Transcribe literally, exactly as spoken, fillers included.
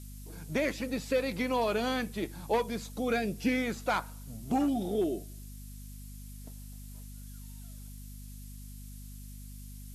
Deixe de ser ignorante, obscurantista, burro.